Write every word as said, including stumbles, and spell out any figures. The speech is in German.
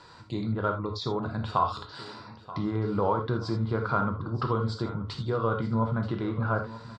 gegen die Revolution entfacht. Die Leute sind ja keine blutrünstigen Tiere, die nur auf eine Gelegenheit